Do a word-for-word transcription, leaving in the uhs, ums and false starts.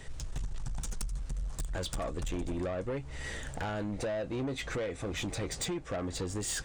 as part of the G D library, and uh, the image create function takes two parameters. This